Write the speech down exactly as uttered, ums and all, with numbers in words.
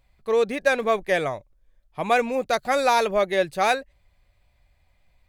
क्रोधित अनुभव कयलहुँ। हमर मुँह तखन लाल भऽ गेल छल।